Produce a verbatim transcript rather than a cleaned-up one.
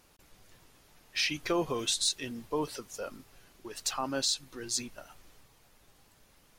She co-hosts in both of them with Thomas Brezina.